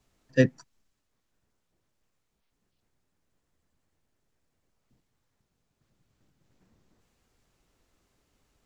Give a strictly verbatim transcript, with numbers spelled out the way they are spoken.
Thì